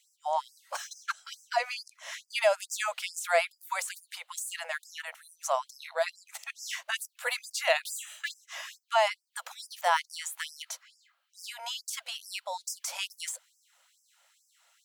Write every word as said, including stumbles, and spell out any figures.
wall. I mean, you know, the joke is, right, voice like people sit in their padded rooms all day, right? That's pretty much it. But the point of that is that you need to be able to take this